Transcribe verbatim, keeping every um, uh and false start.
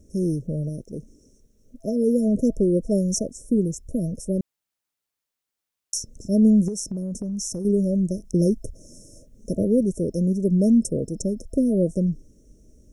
He more likely. Our young couple were playing such foolish pranks when climbing this mountain, sailing on that lake, that I really thought they needed a mentor to take care of them.